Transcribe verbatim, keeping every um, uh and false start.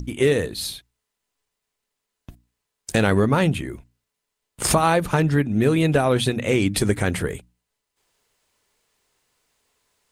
He is. And I remind you, five hundred million dollars in aid to the country.